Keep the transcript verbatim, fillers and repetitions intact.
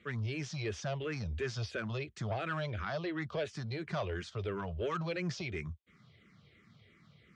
Bring easy assembly and disassembly to honoring highly requested new colors for their award-winning seating.